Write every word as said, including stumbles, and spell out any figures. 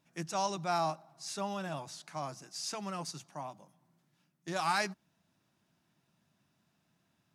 It's all about someone else caused it, someone else's problem. Yeah, I